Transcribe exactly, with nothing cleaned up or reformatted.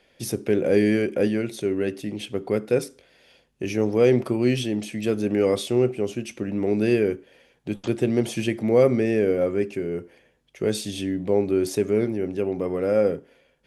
qui s'appelle I E L T S Rating, je sais pas quoi, Test. Et je lui envoie, il me corrige et il me suggère des améliorations. Et puis ensuite, je peux lui demander euh, de traiter le même sujet que moi, mais euh, avec, euh, tu vois, si j'ai eu bande sept, il va me dire, bon bah voilà.